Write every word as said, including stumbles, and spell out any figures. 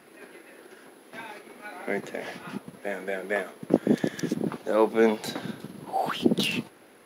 Right there. Bam, bam, bam. It opened.